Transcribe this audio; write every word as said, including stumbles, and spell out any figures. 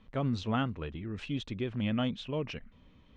Gunn's landlady refused to give me a night's lodging.